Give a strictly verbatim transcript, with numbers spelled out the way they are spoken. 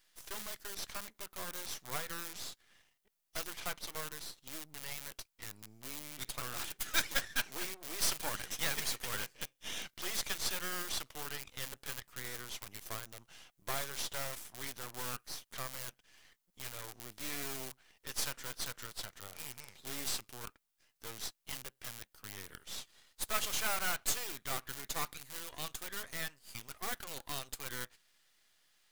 filmmakers, comic book artists, writers, other types of artists, you name it, and we we, are, we, we support it. Yeah, we support it. Please consider supporting independent creators when you find them. Buy their stuff, read their works, comment, you know, review, et cetera, et cetera, et cetera. Mm-hmm. Please support those independent creators. Special shout out to Doctor Who Talking Who on Twitter and Human Archival on Twitter.